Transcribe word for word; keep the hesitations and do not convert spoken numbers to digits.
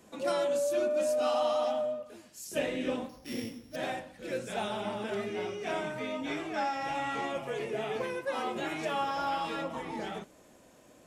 I'm kind of superstar. Say you'll be there, cause I'm giving you everything.